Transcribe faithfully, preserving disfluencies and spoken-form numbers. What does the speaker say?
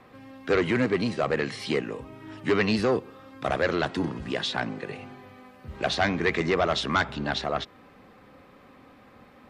Pero yo no he venido a ver el cielo. Yo he venido para ver la turbia sangre. La sangre que lleva las máquinas a las...